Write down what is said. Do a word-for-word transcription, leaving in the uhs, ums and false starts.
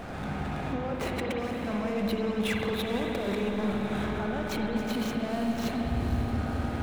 Вот вперед на мою девочку зовут Алина, она тебя стесняется.